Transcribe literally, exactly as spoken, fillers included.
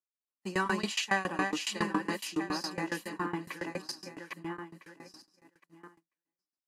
The only shadow that you must get behind.